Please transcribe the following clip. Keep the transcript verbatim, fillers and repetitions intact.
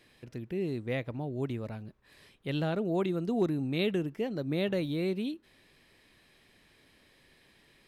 எடுத்துக்கிட்டு வேகமாக ஓடி வராங்க. எல்லாரும் ஓடி வந்து ஒரு மேடு இருக்குது, அந்த மேடை ஏறி